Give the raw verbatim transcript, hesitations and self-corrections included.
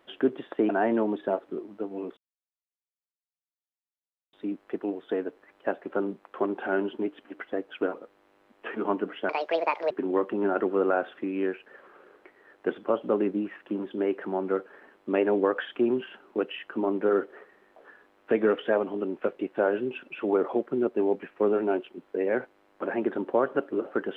It's good to see, and I know myself that, that we'll see people will say that Castleton Twin Towns needs to be protected as well. two hundred percent. I agree with that. We've been working on that over the last few years. There's a possibility these schemes may come under minor work schemes, which come under a figure of seven hundred fifty thousand. So we're hoping that there will be further announcements there. But I think it's important that we look for